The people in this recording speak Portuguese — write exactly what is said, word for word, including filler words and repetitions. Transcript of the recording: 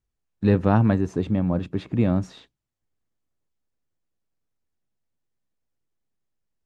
levar mais essas memórias para as crianças.